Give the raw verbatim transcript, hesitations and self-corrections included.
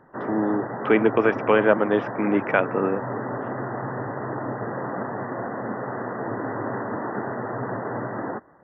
tu, tu ainda consegues tipo, arranjar maneiras de comunicar, tá a ver?